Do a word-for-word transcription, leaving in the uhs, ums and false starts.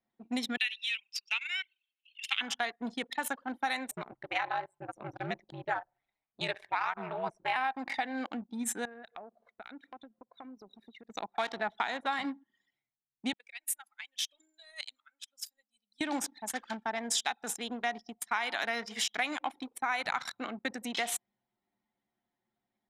Nicht mit der Regierung zusammen. Wir veranstalten hier Pressekonferenzen und gewährleisten, dass unsere Mitglieder ihre Fragen loswerden können und diese auch beantwortet bekommen. So hoffe ich, wird es auch heute der Fall sein. Wir begrenzen auf eine Stunde. Im Anschluss findet die Regierungspressekonferenz statt. Deswegen werde ich die Zeit relativ streng auf die Zeit achten und bitte Sie deswegen